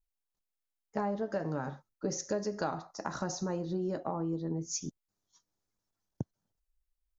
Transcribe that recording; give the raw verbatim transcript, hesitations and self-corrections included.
Gair o gyngor, gwisgo dy got achos mae ry oer yn y tŷ.